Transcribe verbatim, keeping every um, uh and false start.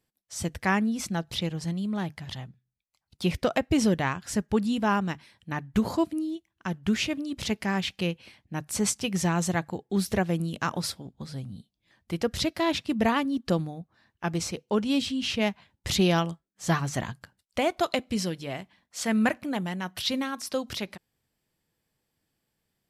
Setkání s nadpřirozeným lékařem. V těchto epizodách se podíváme na duchovní a duševní překážky na cestě k zázraku uzdravení a osvobození. Tyto překážky brání tomu, aby si od Ježíše přijal zázrak. V této epizodě se mrkneme na třináctou překážku.